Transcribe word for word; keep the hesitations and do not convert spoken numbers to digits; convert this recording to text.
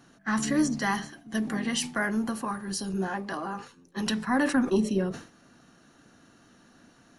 After his death, the British burned the fortress of Magdala and departed from Ethiopia.